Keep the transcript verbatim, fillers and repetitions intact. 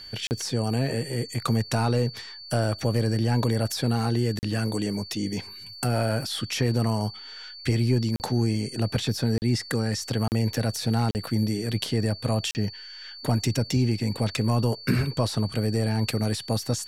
percezione e, e come tale uh, può avere degli angoli razionali e degli angoli emotivi. Uh, succedono periodi in cui la percezione del rischio è estremamente razionale, quindi richiede approcci quantitativi che in qualche modo possono prevedere anche una risposta